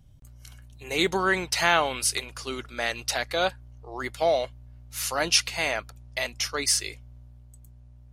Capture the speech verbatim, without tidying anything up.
Neighbouring towns include Manteca, Ripon, French Camp and Tracy.